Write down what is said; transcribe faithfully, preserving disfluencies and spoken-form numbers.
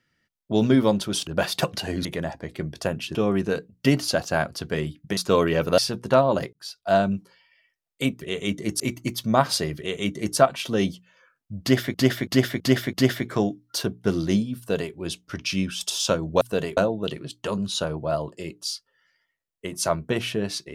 We'll move on to a, the best Doctor Who's an epic and potentially a story that did set out to be the best story ever, that's of the Daleks. Um, it, it, it, it, it's massive. It, it, it's actually diffi- diffi- diffi- diffi- difficult to believe that it was produced so well, that it, well, that it was done so well. It's, it's ambitious.